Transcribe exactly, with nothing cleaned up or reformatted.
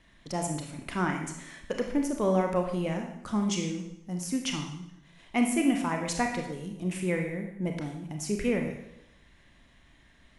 a dozen different kinds, but the principal are bohea, konju, and suchong, and signify respectively inferior, middling, and superior.